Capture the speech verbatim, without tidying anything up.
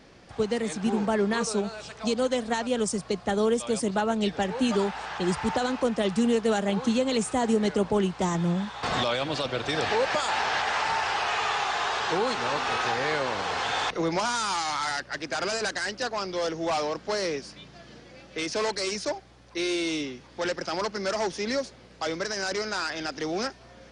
Después de recibir un balonazo, llenó de rabia a los espectadores que observaban el partido que disputaban contra el Junior de Barranquilla en el Estadio Metropolitano. Lo habíamos advertido. ¡Opa! Uy, no, qué feo. Fuimos a, a quitarla de la cancha cuando el jugador pues hizo lo que hizo y pues le prestamos los primeros auxilios. Había un veterinario en la, en la tribuna